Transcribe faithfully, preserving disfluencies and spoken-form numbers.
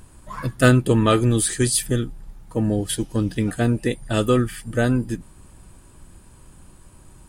Tanto Magnus Hirschfeld como su contrincante Adolf Brand